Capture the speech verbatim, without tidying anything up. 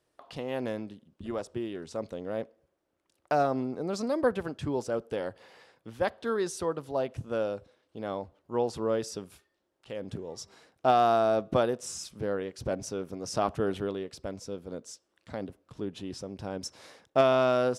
CAN and U S B or something, right? Um, and there's a number of different tools out there. Vector is sort of like the, you know, Rolls-Royce of CAN tools. Uh, but it's very expensive, and the software is really expensive, and it's kind of kludgy sometimes. Uh,